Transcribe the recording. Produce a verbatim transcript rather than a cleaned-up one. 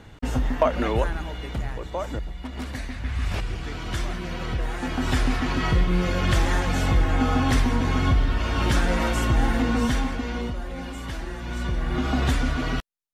Partner, what? What partner?